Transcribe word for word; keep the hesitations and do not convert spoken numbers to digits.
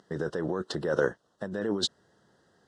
that they worked together, and that it was